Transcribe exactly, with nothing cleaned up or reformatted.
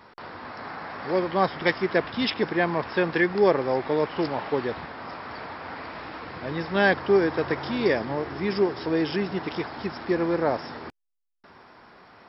Вот у нас тут какие-то птички прямо в центре города, около ЦУМа ходят. Я не знаю, кто это такие, но вижу в своей жизни таких птиц первый раз.